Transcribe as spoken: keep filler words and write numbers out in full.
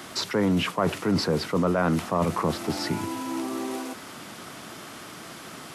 strange white princess from a land far across the sea.